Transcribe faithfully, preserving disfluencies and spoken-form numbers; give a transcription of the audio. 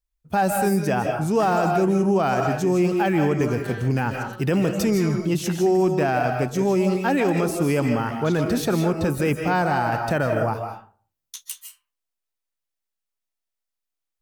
fasinja zuwa garuruwa da jihohin arewa daga Kaduna. Idan mutum ya shigo daga jihohin arewa maso yamma, wannan tashar motar zai fara tararwa.